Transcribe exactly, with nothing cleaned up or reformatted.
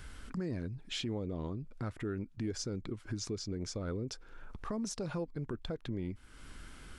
Man, she went on, after the assent of his listening silence, promised to help and protect me.